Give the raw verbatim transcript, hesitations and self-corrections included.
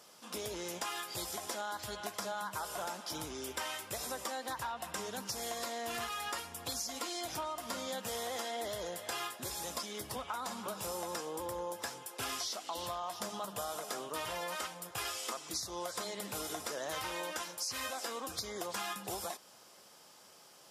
حدكتا حدكتا عفرانكي دحبكا عبرنتي إسري حرية مثلكي كو عنبحو إن شاء الله مرضى عرمو ربي سوحير العرقادو سير عربتيو وبح